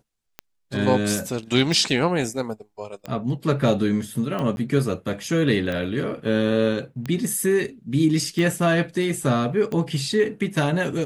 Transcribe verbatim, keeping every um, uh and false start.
The Ee, Lobster. Duymuş gibiyim ama izlemedim bu arada. Abi mutlaka duymuşsundur ama bir göz at. Bak şöyle ilerliyor. Ee, birisi bir ilişkiye sahip değilse abi o kişi bir tane